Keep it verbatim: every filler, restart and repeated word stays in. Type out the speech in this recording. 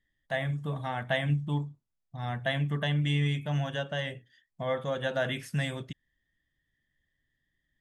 Time to हाँ time to हाँ time to time भी कम हो जाता है, और तो ज़्यादा रिस्क नहीं होती।